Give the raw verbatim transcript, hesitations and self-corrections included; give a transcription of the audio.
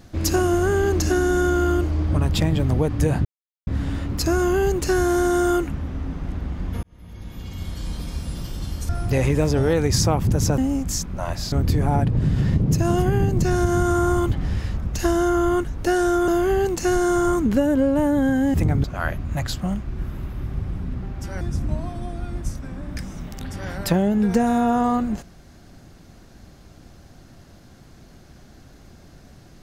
Turn down. When I change on the wet duh. Turn down. Yeah, he does it really soft. That's a, it's nice. Going too hard. Turn down, down, down, down the line. I think I'm all right. Next one. Turn down.